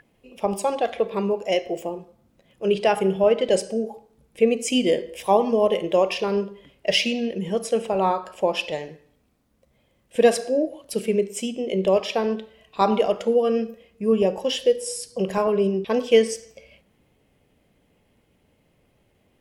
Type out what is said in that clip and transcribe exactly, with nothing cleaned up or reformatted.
vom Sonntagclub Hamburg-Elbufer und ich darf Ihnen heute das Buch Femizide, Frauenmorde in Deutschland, erschienen im Hirzel Verlag, vorstellen. Für das Buch zu Femiziden in Deutschland haben die Autoren Julia Kruschwitz und Caroline Hanches